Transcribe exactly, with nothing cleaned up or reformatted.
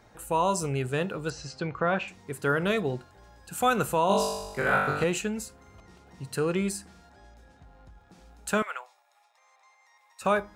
files in the event of a system crash if they're enabled. To find the files, go to Applications, Utilities, Terminal. Type